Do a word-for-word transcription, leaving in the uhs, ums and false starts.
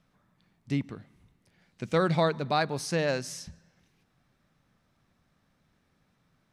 Deeper. The third heart, the Bible says,